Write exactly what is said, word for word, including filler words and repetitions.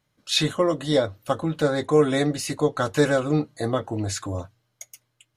Psikologia fakultateko lehenbiziko katedradun emakumezkoa.